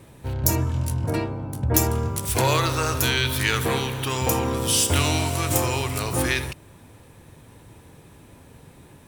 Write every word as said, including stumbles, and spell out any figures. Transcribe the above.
Forðaðu þér Rúdolf, stúfu fór á fyll.